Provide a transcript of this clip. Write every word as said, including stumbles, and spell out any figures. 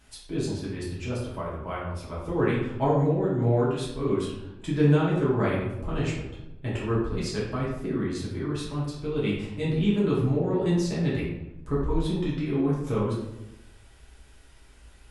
business it is to justify the violence of authority, are more and more disposed to deny the right of punishment and to replace it by theories of irresponsibility and even of moral insanity, proposing to deal with those